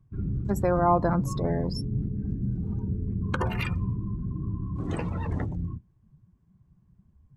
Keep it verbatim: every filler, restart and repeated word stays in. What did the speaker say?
Because they were all downstairs.